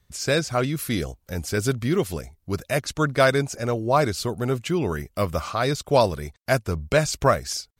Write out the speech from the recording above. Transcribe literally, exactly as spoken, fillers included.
says how you feel and says it beautifully with expert guidance and a wide assortment of jewelry of the highest quality at the best price.